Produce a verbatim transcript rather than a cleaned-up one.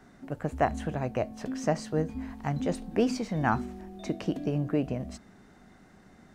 because that's what I get success with, and just beat it enough to keep the ingredients.